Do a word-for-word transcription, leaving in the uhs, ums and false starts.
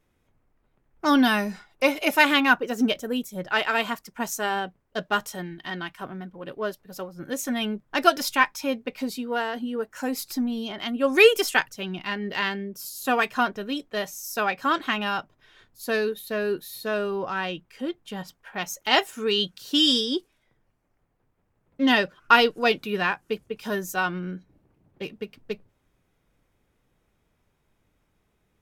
Oh no. If, if I hang up, it doesn't get deleted. I, I have to press a, a button, and I can't remember what it was because I wasn't listening. I got distracted because you were you were close to me, and, and you're really distracting, and, and so I can't delete this, so I can't hang up. So, so, so I could just press every key. No, I won't do that because, um... Be, be, be,